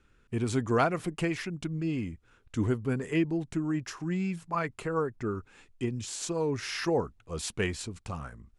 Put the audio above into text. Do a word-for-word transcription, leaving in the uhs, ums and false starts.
It is a gratification to me to have been able to retrieve my character in so short a space of time.